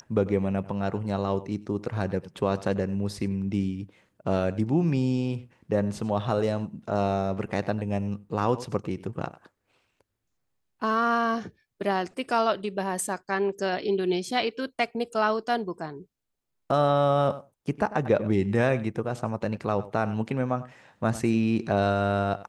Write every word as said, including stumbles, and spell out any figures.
bagaimana pengaruhnya laut itu terhadap cuaca dan musim di uh, di bumi dan semua hal yang uh, berkaitan dengan laut seperti itu, Kak. Ah, berarti kalau dibahasakan ke Indonesia itu teknik kelautan, bukan? Uh, kita agak beda gitu Kak sama teknik kelautan. Mungkin memang masih uh,